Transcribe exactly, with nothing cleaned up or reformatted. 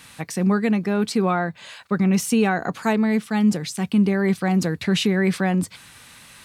And we're going to go to our, we're going to see our, our primary friends, our secondary friends, our tertiary friends.